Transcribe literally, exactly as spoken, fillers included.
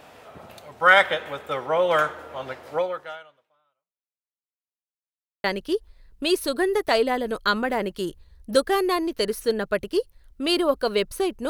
a bracket with the roller on the roller guide on the bottom. మీ సుగంధ తైలాలను అమ్మడానికి దుకాణాన్ని తెరుస్తున్నప్పటికీ మీరు ఒక వెబ్సైట్ను